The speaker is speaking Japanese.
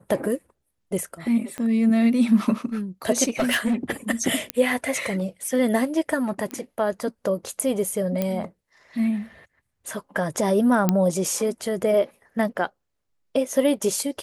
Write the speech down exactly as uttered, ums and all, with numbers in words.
くですか？はい、そういうのよりも うん。立ちっぱが 腰が痛い感じ。いやー、確かに。それ何時間も立ちっぱはちょっときついですよね。はい。そっか。じゃあ今はもう実習中で、なんか、え、それ実習